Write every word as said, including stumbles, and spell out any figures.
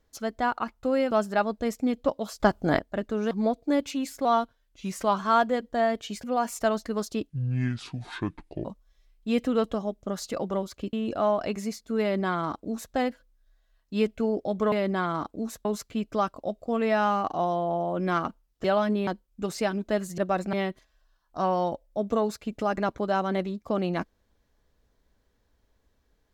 sveta a to je v zdravotnej to ostatné, pretože hmotné čísla, čísla há dé pé, čísla starostlivosti nie sú všetko. Je tu do toho proste obrovský, existuje na úspech, je tu obrovský na úspevský tlak okolia, na delanie, na dosiahnuté vzdelanie, obrovský tlak na podávané výkony, na